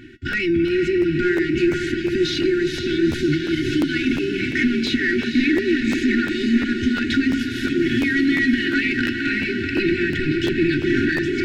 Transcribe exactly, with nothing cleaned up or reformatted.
I am Maisie LeBurn, a selfish, irresponsible, flighty creature. Maisie has her own plot twists here and there that I, I even though I have trouble keeping up at first.